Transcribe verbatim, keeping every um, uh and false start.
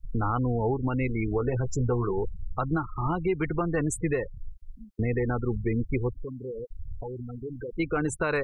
ನಾನು ಅವ್ರ ಮನೇಲಿ ಒಲೆ ಹಚ್ಚಿದವಳು ಅದನ್ನ ಹಾಗೆ ಬಿಟ್ಟು ಬಂದೆ ಅನಿಸ್ತಿದೆ. ಮೇಲೇನಾದ್ರೂ ಬೆಂಕಿ ಹೊತ್ಕೊಂಡ್ರೆ ಅವ್ರ ಮನೇಲಿ ಗತಿ ಕಾಣಿಸ್ತಾರೆ.